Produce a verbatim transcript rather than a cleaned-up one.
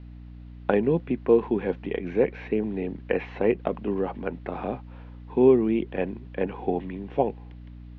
I know People who have the exact same name as Syed Abdulrahman Taha, Ho Rui An and Ho Minfong